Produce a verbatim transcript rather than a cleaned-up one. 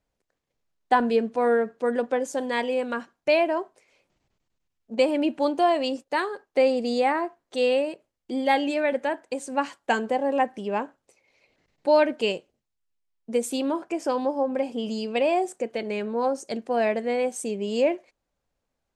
también por, por lo personal y demás, pero desde mi punto de vista te diría que la libertad es bastante relativa porque decimos que somos hombres libres, que tenemos el poder de decidir,